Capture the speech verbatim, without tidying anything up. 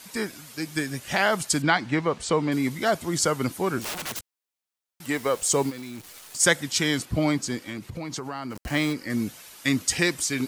the, the, the, the Cavs to not give up so many. If you got three seven footers, give up so many second chance points and, and points around the paint and and tips and,